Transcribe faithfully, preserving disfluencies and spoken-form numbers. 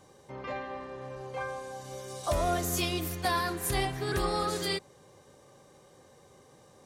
Осінь в танце кружить.